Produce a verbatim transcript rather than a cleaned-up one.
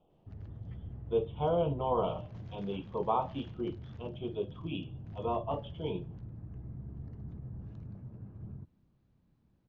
The Terranora and the Kobaki Creeks enter the Tweed about upstream.